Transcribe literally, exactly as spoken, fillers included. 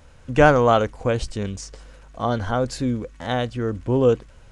got a lot of questions on how to add your bullet